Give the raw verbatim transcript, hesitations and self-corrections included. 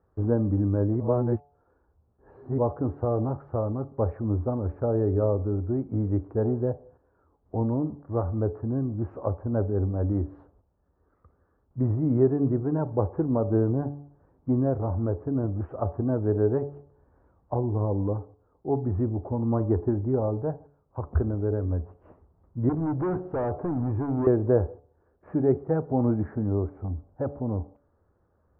Bizden bilmeli. Bana bakın sağanak sağanak başımızdan aşağıya yağdırdığı iyilikleri de onun rahmetinin vüs'atine vermeliyiz. Bizi yerin dibine batırmadığını yine rahmetine, vüs'atine vererek Allah Allah, o bizi bu konuma getirdiği halde hakkını veremedik. yirmi dört saatin yüzün yerde, sürekli hep onu düşünüyorsun, hep onu.